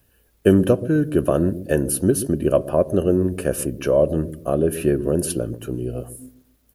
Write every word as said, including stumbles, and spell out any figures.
Im Doppel gewann Anne Smith mit ihrer Partnerin Kathy Jordan alle vier Grand-Slam-Turniere.